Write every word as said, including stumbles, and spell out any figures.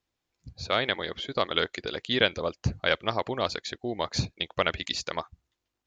See aine mõjub südamelöökidele kiirendavalt, ajab naha punaseks ja kuumaks ning paneb higistama.